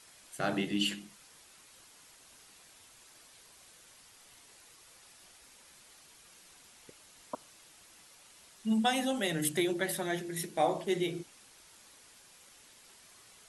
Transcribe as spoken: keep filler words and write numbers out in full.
sabe? Eles mais ou menos tem um personagem principal que ele